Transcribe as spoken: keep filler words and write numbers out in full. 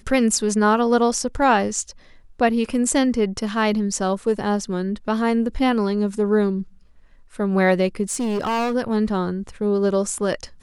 Prince was not a little surprised, but he consented to hide himself with Asmund behind the paneling of the room, from where they could see all that went on through a little slit.